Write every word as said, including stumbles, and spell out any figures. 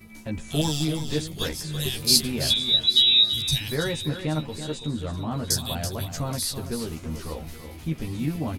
and four-wheel disc brakes with A B S. Various mechanical systems are monitored by electronic stability control, keeping you on